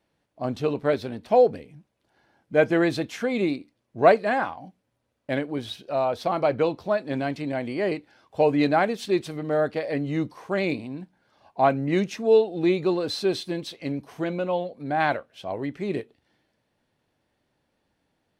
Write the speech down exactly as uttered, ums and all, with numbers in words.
until the president told me that there is a treaty right now, and it was uh, signed by Bill Clinton in nineteen ninety-eight, called the United States of America and Ukraine on Mutual Legal Assistance in Criminal Matters. I'll repeat it.